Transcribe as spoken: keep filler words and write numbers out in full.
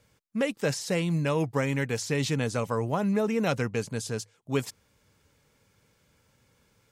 Make the same no-brainer decision as over one million other businesses with